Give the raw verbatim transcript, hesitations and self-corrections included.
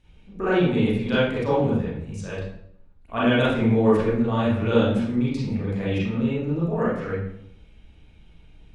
"Blame me if you don't get on with him," he said. "I know nothing more of him than I have learned from meeting him occasionally in the laboratory."